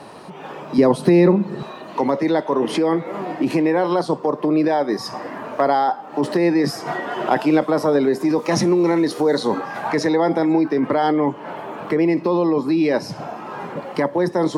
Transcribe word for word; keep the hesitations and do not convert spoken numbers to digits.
y austero, combatir la corrupción y generar las oportunidades para ustedes aquí en la Plaza del Vestido, que hacen un gran esfuerzo, que se levantan muy temprano, que vienen todos los días, que apuestan su